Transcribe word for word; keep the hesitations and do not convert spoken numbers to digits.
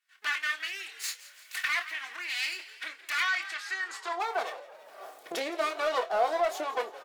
By no means. How can we, who died to sins, deliver them? Do you not know that all of us who have been